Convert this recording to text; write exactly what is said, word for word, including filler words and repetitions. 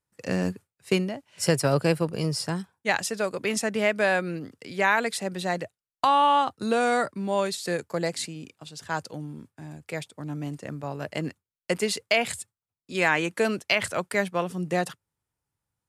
uh, vinden. Zetten we ook even op Insta. Ja, zetten we ook op Insta. Die hebben jaarlijks hebben zij de allermooiste collectie als het gaat om uh, kerstornamenten en ballen. En het is echt, ja, je kunt echt ook kerstballen van dertig